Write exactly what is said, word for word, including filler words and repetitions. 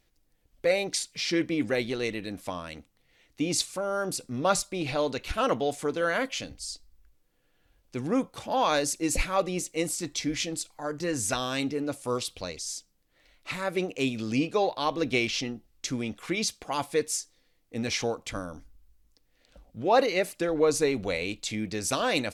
Banks should be regulated and fined. These firms must be held accountable for their actions. The root cause is how these institutions are designed in the first place, having a legal obligation to increase profits in the short term. What if there was a way to design a